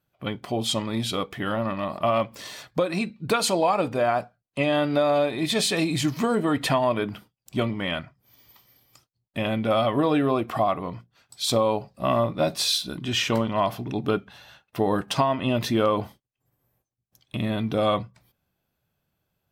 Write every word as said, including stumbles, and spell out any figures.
Let me pull some of these up here. I don't know. Uh, but he does a lot of that. And uh, he's just he's a very, very talented young man. And uh, really, really proud of him. So uh, that's just showing off a little bit for Tom Antio. And uh,